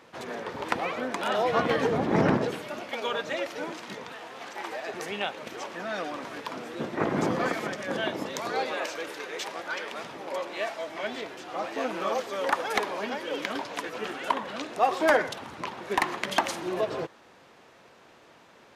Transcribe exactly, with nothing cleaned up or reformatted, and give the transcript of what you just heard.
You can go to Dave too. Marina. And I don't want to pick yeah, on Monday. Boxer! Boxer!